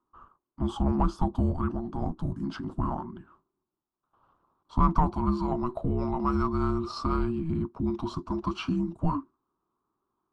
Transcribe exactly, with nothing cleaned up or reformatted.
Non sono mai stato rimandato in cinque anni. Sono entrato all'esame con la media del sei virgola settantacinque